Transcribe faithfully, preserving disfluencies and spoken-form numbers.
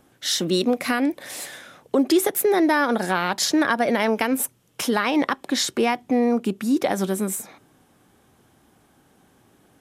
schweben kann. Und die sitzen dann da und ratschen, aber in einem ganz klein abgesperrten Gebiet. Also das ist